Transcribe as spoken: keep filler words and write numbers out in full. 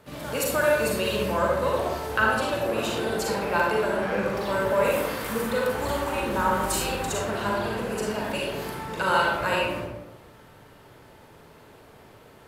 This product is made in Morocco. আমি যেটা করি সেটা হচ্ছে আমি রাতে ব্যবহার করার পরে মুখটা পুরোপুরি না মুছে যখন হালকা ভিজে থাকে আই